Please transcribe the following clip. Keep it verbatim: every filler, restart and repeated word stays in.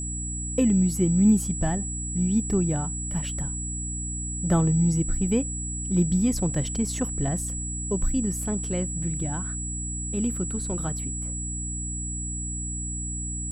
et le musée municipal l'Uitoya Kashta. Dans le musée privé, les billets sont achetés sur place au prix de cinq lev bulgares et les photos sont gratuites.